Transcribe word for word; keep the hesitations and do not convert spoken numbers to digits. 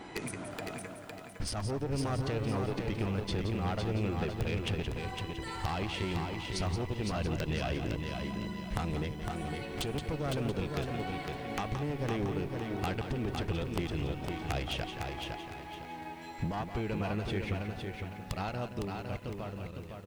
സഹോദരന്മാർ ചേർന്ന് അവതരിപ്പിക്കുന്ന ചെറു നാടകങ്ങളുടെ പ്രേക്ഷകർ ആയിഷയും സഹോദരിമാരും തന്നെയായിരുന്നു. അങ്ങനെ അങ്ങനെ ചെറുപ്പകാലം മുതൽക്ക് മുതൽക്ക് അഭിനയകലയോട് അടുപ്പം വെച്ച് പുലർത്തിയിരുന്നു ആയിഷ. ആയിഷ ബാപ്പയുടെ മരണശേഷം മരണശേഷം പ്രാരാബ്ദവും കഷ്ടപ്പാടും